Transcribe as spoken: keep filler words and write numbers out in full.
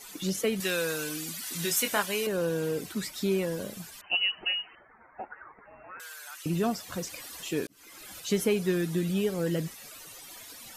j'essaye de, de séparer euh, tout ce qui est euh, intelligence presque. Je, j'essaye de, de lire la